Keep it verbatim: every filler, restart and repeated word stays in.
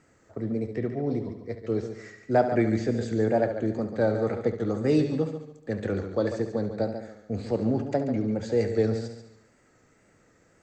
por el Ministerio Público. Esto es la prohibición de celebrar actos y contratos respecto a los vehículos, entre los cuales se cuentan un Ford Mustang y un Mercedes-Benz